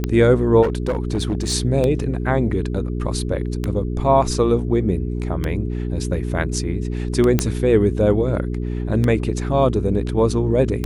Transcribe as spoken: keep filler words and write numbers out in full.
The overwrought doctors were dismayed and angered at the prospect of a parcel of women coming, as they fancied, to interfere with their work, and make it harder than it was already.